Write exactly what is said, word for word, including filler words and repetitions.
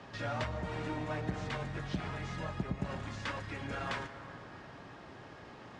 Joe, you like to smoke the chili, smoking what we smoking now.